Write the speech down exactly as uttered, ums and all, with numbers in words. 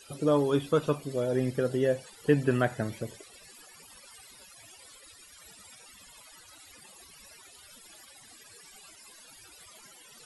حتى لو شوية شطة صغيرين كده هي تدي النكهة مش أكتر.